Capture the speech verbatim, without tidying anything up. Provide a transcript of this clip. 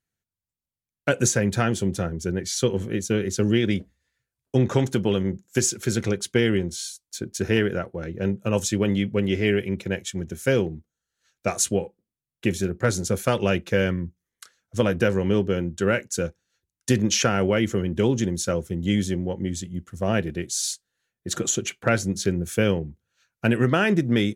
at the same time sometimes. And it's sort of, it's a, it's a really uncomfortable and phys- physical experience to, to hear it that way. And and obviously when you, when you hear it in connection with the film, that's what gives it a presence. I felt like, um, I felt like Deverell Milburn, director, didn't shy away from indulging himself in using what music you provided. It's, it's got such a presence in the film. And it reminded me